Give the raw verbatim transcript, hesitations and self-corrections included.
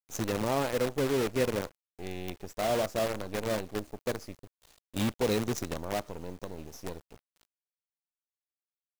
se llamaba, era un juego de guerra eh, que estaba basado en la guerra del Golfo Pérsico y por ende se llamaba Tormenta en el Desierto.